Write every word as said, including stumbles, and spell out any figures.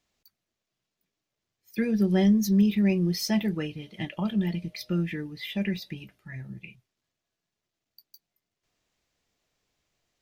Through the lens, metering was center-weighted and automatic exposure was shutter speed priority.